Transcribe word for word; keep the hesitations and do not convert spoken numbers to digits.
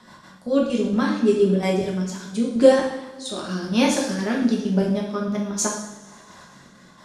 Aku di rumah jadi belajar masak juga, soalnya sekarang jadi banyak konten masak